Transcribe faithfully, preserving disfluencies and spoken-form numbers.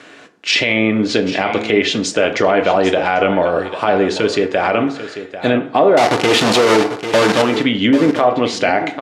chains and applications that drive value to Atom or highly associate to Atom. And then other applications are, are going to be using Cosmos Stack